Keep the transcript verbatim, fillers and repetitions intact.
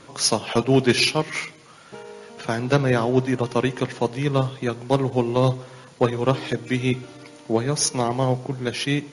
أقصى حدود الشر، فعندما يعود إلى طريق الفضيلة يقبله الله ويرحب به ويصنع معه كل شيء